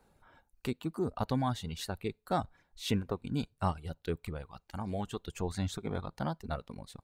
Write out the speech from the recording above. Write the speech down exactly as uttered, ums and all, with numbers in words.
結局後回しにした結果、死ぬ時に、あ、やっと行けばよかったな、もうちょっと挑戦しとけばよかったなってなると思うんですよ。